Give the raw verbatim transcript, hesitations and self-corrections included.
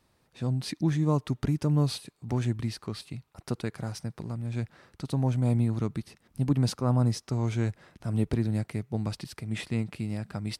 Že on si užíval tú prítomnosť Božej blízkosti. A toto je krásne podľa mňa, že toto môžeme aj my urobiť. Nebuďme sklamaní z toho, že nám neprídu nejaké bombastické myšlienky, nejaká